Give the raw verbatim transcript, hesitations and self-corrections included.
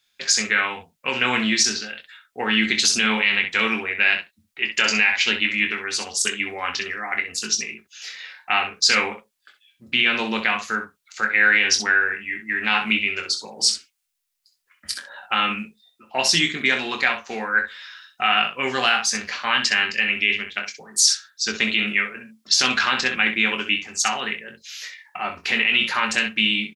and go, oh, no one uses it. Or you could just know anecdotally that it doesn't actually give you the results that you want and your audiences need. Um, so be on the lookout for, for areas where you, you're not meeting those goals. Um, also, you can be on the lookout for uh, overlaps in content and engagement touchpoints. So thinking, you know, some content might be able to be consolidated. Um, can any content be